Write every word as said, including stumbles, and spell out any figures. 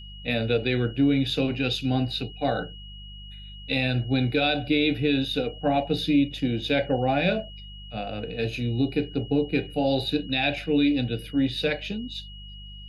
and uh, they were doing so just months apart. And when God gave his uh, prophecy to Zechariah, uh, as you look at the book, it falls naturally into three sections.